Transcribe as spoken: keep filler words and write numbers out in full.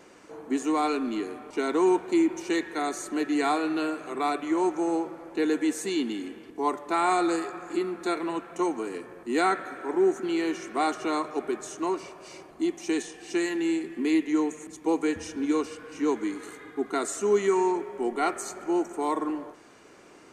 Wizualnie szeroki przekaz medialny radiowo-telewizyjny, portale internetowe, jak również wasza obecność i przestrzeni mediów społecznościowych pokazują bogactwo form